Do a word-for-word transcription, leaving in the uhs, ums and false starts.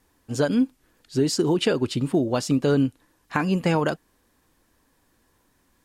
dẫn, dưới sự hỗ trợ của chính phủ Washington, hãng Intel đã